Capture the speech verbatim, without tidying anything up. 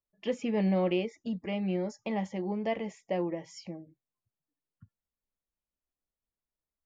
Recibe honores y premios en la Segunda Restauración.